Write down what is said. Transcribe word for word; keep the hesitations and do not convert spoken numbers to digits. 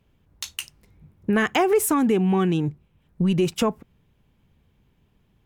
Na every Sunday morning we dey chop